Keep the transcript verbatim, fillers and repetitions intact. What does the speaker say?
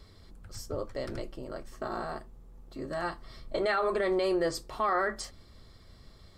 Slope it, making it like that. Do that. And now we're going to name this part.